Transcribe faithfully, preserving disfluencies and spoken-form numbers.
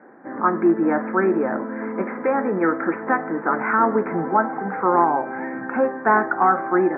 on B B S Radio, expanding your perspectives on how we can once and for all take back our freedom.